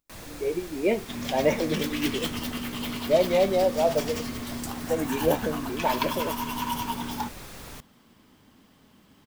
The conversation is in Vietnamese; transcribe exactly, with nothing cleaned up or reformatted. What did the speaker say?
Vậy đi diễn, tại đây đi diễn. Nhớ nhớ nhớ có tụi tôi đi diễn diễn mạnh đó.